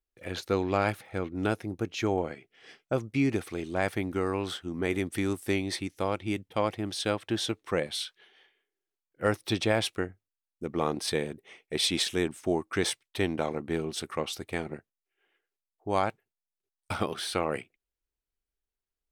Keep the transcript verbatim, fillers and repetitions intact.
as though life held nothing but joy, of beautifully laughing girls who made him feel things he thought he had taught himself to suppress. "Earth to Jasper," the blonde said, as she slid four crisp ten-dollar bills across the counter. "What? Oh, sorry."